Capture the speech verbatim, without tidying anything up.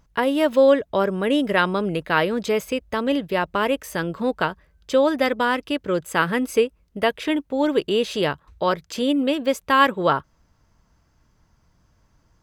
अय्यवोल और मणिग्रामम निकायों जैसे तमिल व्यापारिक संघों का चोल दरबार के प्रोत्साहन से दक्षिण पूर्व एशिया और चीन में विस्तार हुआ।